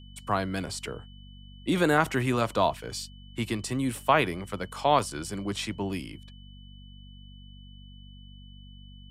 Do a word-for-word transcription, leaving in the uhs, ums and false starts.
prime minister. Even after he left office, he continued fighting for the causes in which he believed.